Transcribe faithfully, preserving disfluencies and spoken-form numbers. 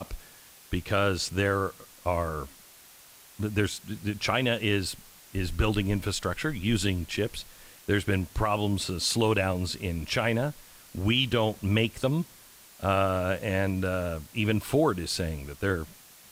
because there are there's China is is building infrastructure using chips. There's been problems, uh, slowdowns in China. We don't make them, uh, and uh, even Ford is saying that they're